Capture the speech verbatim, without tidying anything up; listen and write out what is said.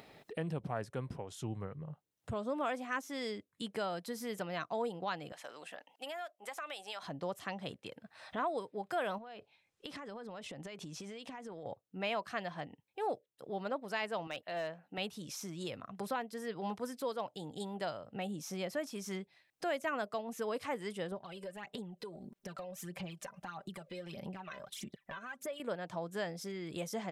enterprise 跟 prosumer 吗？prosumer， 而且它是一个就是怎么讲 all in one 的一个 solution。应该说你在上面已经有很多餐可以点了。然后我我个人会一开始为什么会选这一题？其实一开始我没有看得很，因为 我, 我们都不在这种媒呃媒体事业嘛，不算就是我们不是做这种影音的媒体事业，所以其实对这样的公司，我一开始是觉得说，哦，一个在印度的公司可以涨到一个 billion， 应该蛮有趣的。然后他这一轮的投资人是也是很